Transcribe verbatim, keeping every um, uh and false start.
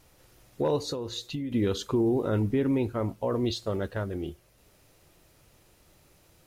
Walsall Studio School and Birmingham Ormiston Academy.